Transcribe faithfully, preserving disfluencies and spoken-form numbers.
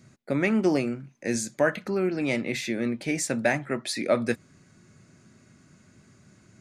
Commingling is particularly an issue in case of bankruptcy of the